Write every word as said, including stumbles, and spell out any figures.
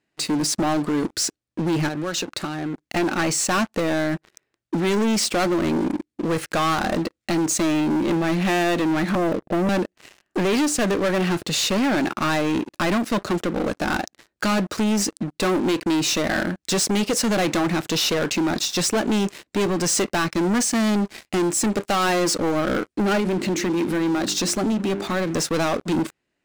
to the small groups, we had worship time, and I sat there really struggling with God and saying in my head and my heart, God, they just said that we're going to have to share, and I, I don't feel comfortable with that. God, please don't make me share. Just make it so that I don't have to share too much. Just let me be able to sit back and listen and sympathize, or not even contribute very much. Just let me be a part of this without being